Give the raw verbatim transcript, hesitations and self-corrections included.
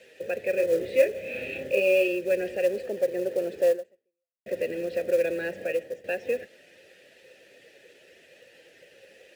Parque Revolución, eh, y bueno, estaremos compartiendo con ustedes las actividades que tenemos ya programadas para este espacio.